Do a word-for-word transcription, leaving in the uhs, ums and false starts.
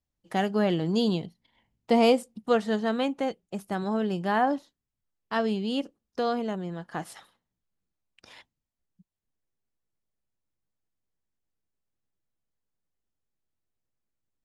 cargo de los niños. Entonces, forzosamente estamos obligados a vivir todos en la misma casa.